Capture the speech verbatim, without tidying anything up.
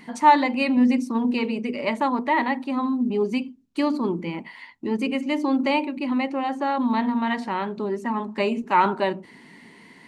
अच्छा लगे म्यूजिक सुन के भी। देख, ऐसा होता है ना कि हम म्यूजिक क्यों सुनते हैं। म्यूजिक इसलिए सुनते हैं क्योंकि हमें थोड़ा सा मन हमारा शांत हो, जैसे हम कई काम कर